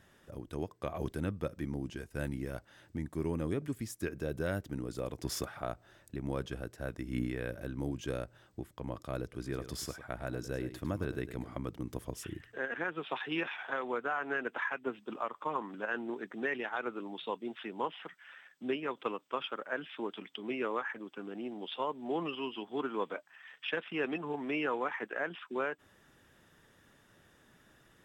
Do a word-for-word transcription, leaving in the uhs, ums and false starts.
أو توقع أو تنبأ بموجة ثانية من كورونا، ويبدو في استعدادات من وزارة الصحة لمواجهة هذه الموجة وفق ما قالت وزيرة الصحة هالة زايد. فماذا لديك محمد من تفاصيل؟ هذا صحيح، ودعنا نتحدث بالأرقام، لأنه إجمالي عدد المصابين في مصر مئة وثلاثة عشر ألف وثلاثمئة وواحد وثمانين مصاب منذ ظهور الوباء، شفي منهم مئة وواحد ألف و